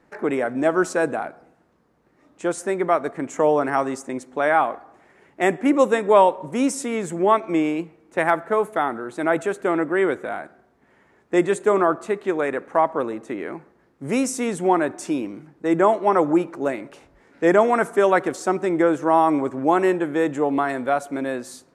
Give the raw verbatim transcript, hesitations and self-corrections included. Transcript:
equity. I've never said that. Just think about the control and how these things play out. And people think, well, V Cs want me to have co-founders, and I just don't agree with that. They just don't articulate it properly to you. V Cs want a team. They don't want a weak link. They don't want to feel like if something goes wrong with one individual, my investment is